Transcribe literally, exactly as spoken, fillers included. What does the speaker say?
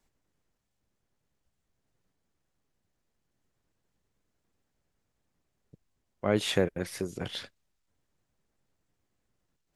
Vay şerefsizler.